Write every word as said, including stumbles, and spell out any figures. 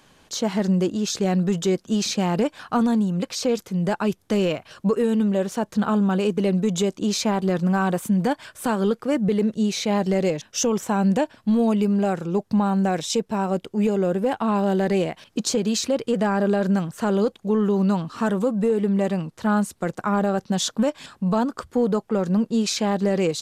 Şäherinde işleyen büdjet işäri anonimlik şertinde aýtdy. Bu önümleri satyn almaly edilen büdjet işärleriniň arasynda saglyk we bilim işärleri, şol sanda muallimler, lukmanlar, şepagat uýalary we agalary, içeri işler edaralarynyň, salyk gullugynyň, harby bölümleriň, transport, aragatnaşyk we bank pudoklarynyň işärleri,